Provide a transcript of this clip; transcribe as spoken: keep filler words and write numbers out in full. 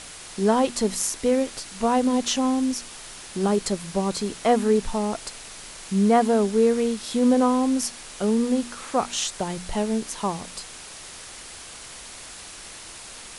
Light of spirit by my charms, light of body every part, never weary human arms, only crush thy parent's heart.